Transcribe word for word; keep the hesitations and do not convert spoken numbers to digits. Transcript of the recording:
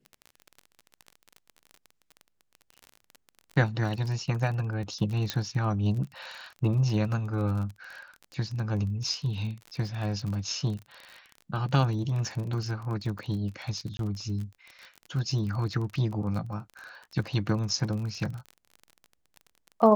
对啊，对啊，就是先在那个体内说是要凝凝结那个，就是那个灵气，就是还是什么气，然后到了一定程度之后就可以开始筑基，筑基以后就辟谷了嘛，就可以不用吃东西了。哦。